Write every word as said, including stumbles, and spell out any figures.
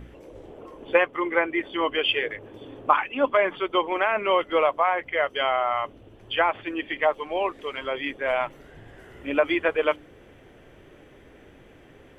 Sempre un grandissimo piacere. Ma io penso che dopo un anno il Viola Park abbia già significato molto nella vita, nella vita della